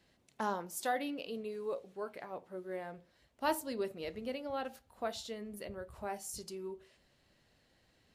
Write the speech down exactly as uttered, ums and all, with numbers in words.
um, starting a new workout program, possibly with me. I've been getting a lot of questions and requests to do